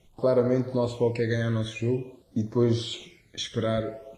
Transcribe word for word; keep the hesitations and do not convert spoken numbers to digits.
Claramente o nosso foco é ganhar o nosso jogo e depois esperar